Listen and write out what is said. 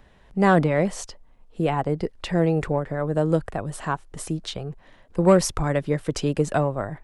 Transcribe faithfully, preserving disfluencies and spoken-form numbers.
"Now, dearest," he added, turning toward her with a look that was half beseeching, "the worst part of your fatigue is over.